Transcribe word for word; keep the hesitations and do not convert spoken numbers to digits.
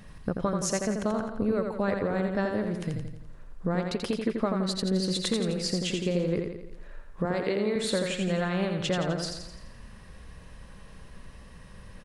Upon second thought, you are quite right about everything. Right to keep your promise to Missus Toomey since you gave it. Right in your assertion that I am jealous.